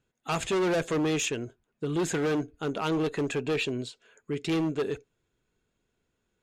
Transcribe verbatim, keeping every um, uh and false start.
After the Reformation, the Lutheran and Anglican traditions retained the